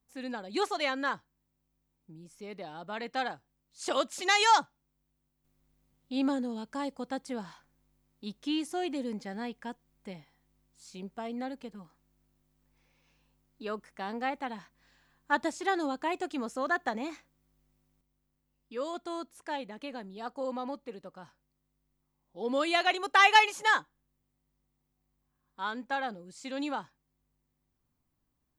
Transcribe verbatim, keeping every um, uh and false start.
するならよそでやんな。店で暴れたら承知しないよ。今の若い子たちは生き急いでるんじゃないかって心配になるけど、よく考えたらあたしらの若い時もそうだったね。妖刀使いだけが都を守ってるとか思い上がりも大概にしな。あんたらの後ろには